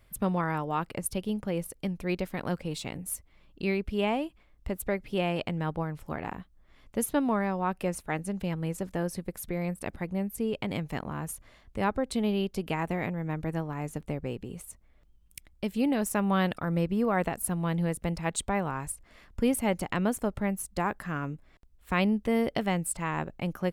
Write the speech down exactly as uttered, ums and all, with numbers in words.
Memorial Walk is taking place in three different locations: Erie, P A, Pittsburgh, P A, and Melbourne, Florida. This Memorial Walk gives friends and families of those who've experienced a pregnancy and infant loss the opportunity to gather and remember the lives of their babies. If you know someone, or maybe you are that someone who has been touched by loss, please head to emmas footprints dot com, find the events tab, and click